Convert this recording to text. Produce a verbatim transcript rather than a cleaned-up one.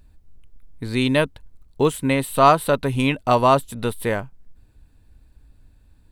ਜ਼ੀਨਤ, ਉਸ ਨੇ ਸਾਹ-ਸਤਹੀਣ ਆਵਾਜ਼ 'ਚ ਦੱਸਿਆ.